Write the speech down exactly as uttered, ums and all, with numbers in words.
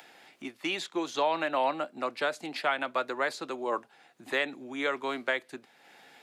If this goes on and on, not just in China, but the rest of the world, then we are going back to